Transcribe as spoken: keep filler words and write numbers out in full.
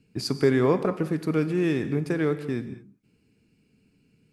e superior para a prefeitura de, do interior aqui.